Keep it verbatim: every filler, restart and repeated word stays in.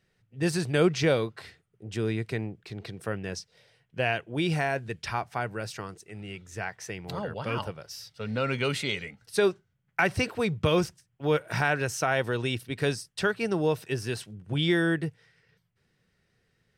This is no joke. Julia can can confirm this, that we had the top five restaurants in the exact same order, oh, wow. both of us. So no negotiating. So I think we both w- had a sigh of relief because Turkey and the Wolf is this weird